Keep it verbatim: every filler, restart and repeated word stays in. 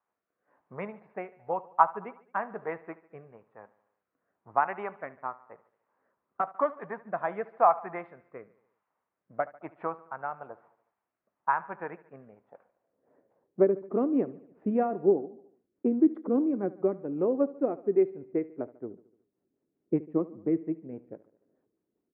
meaning to say both acidic and basic in nature. Vanadium pentoxide. Of course, it is in the highest oxidation stage, but it shows anomalous, amphoteric in nature. Whereas chromium, C R O, in which chromium has got the lowest oxidation state plus two, it shows basic nature.